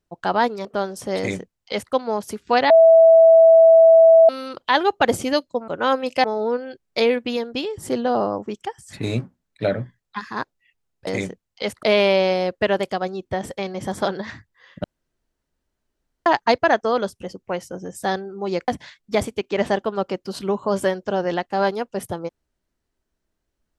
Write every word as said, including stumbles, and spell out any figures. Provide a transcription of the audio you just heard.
o cabaña. Entonces, Sí, es como si fuera mm, algo parecido como económica, como un Airbnb, si lo ubicas. sí, claro, Ajá. Pues, sí. es, eh, pero de cabañitas en esa zona. Hay para todos los presupuestos, están muy económicas. Ya si te quieres dar como que tus lujos dentro de la cabaña, pues también.